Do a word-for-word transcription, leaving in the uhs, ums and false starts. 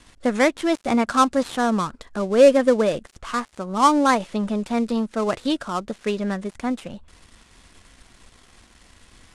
The virtuous and accomplished Charlemont, a Whig of the Whigs, passed a long life in contending for what he called the freedom of his country.